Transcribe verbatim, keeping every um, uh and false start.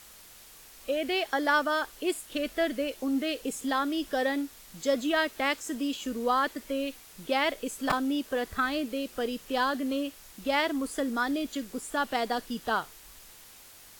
एह्‌दे अलावा इस खेतर दे उं'दे इस्लामीकरण, जजिया टैक्स दी शुरुआत ते गैर इस्लामी प्रथाएं दे परित्याग ने गैर मुसलमानें च गुस्सा पैदा कीता।